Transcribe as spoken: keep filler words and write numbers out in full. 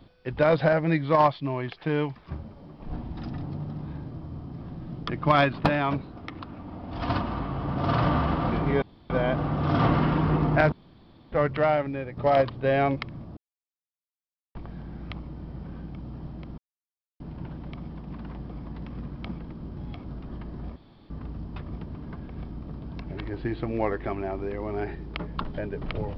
It does have an exhaust noise too. It quiets down. You can hear that. After you start driving it, it quiets down. You can see some water coming out of there when I bend it forward.